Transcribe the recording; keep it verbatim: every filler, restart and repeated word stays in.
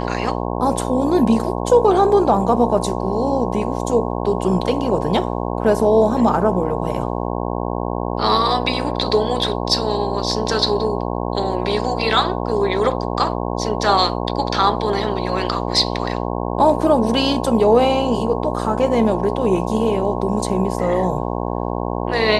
가요? 아, 저는 미국 쪽을 한 번도 안 가봐가지고 미국 쪽도 좀 땡기거든요. 그래서 한번 알아보려고 해요. 아, 미국도 너무 좋죠. 진짜 저도 어, 미국이랑 그리고 유럽 국가 진짜 꼭 다음번에 한번 여행 가고 싶어요. 어, 그럼 우리 좀 여행 이거 또 가게 되면 우리 또 얘기해요. 너무 재밌어요. 네,